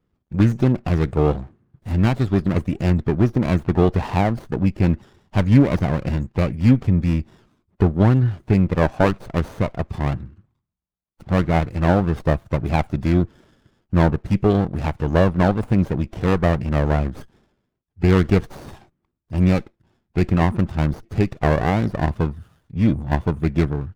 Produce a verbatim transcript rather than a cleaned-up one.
wisdom as a goal. And not just wisdom as the end, but wisdom as the goal to have, so that we can have you as our end, that you can be the one thing that our hearts are set upon. Lord God, in all the stuff that we have to do, and all the people we have to love, and all the things that we care about in our lives, they are gifts, and yet they can oftentimes take our eyes off of you, off of the giver.